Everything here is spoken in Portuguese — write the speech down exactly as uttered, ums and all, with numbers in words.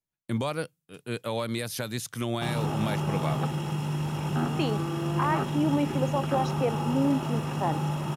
Embora a O M S já disse que não é o mais provável. Sim, há aqui uma informação que eu acho que é muito importante.